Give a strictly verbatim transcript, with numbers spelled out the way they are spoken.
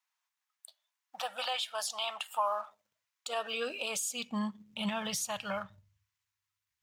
The village was named for W A Seton, an early settler.